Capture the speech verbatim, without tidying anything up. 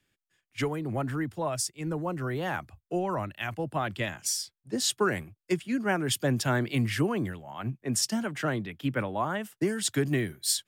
Join Wondery Plus in the Wondery app or on Apple Podcasts. This spring, if you'd rather spend time enjoying your lawn instead of trying to keep it alive, there's good news.